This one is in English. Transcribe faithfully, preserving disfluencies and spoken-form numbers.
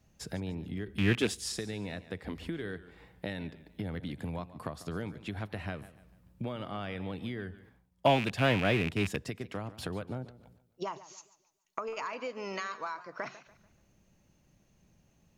I mean, you're you're just sitting at the computer, and you know maybe you can walk across the room, but you have to have one eye and one ear all the time, right, in case a ticket drops or whatnot. Yes. Oh yeah, I did not walk across.